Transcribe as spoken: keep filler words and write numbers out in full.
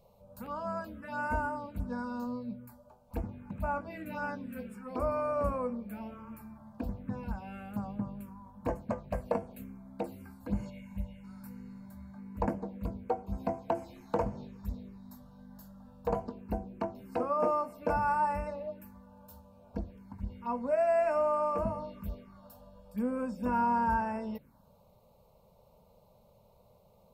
Going down, down, Babylon, the throne down, down. So fly away, oh, to Zion.